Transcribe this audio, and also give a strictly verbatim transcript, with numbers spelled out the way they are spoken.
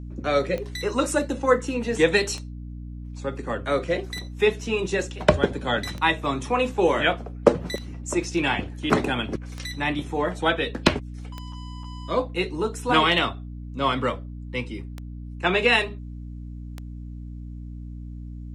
Okay. It looks like the fourteen just... Give it. Swipe the card. Okay. fifteen just... Swipe the card. iPhone twenty-four. Yep. sixty-nine. Keep it coming. ninety-four. Swipe it. Oh, it looks like... No, I know. No, I'm broke. Thank you. Come again.